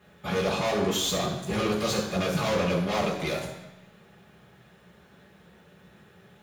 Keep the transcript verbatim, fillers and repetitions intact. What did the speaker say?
heidän hallussaan, ja he olivat asettaneet haudalle vartijat.